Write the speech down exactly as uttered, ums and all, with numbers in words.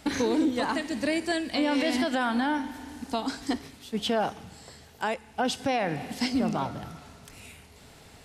Ja. Wat heeft de drejtën e janë veç ka dhënë, ë? Po. Kështu që është perlë kjo babe.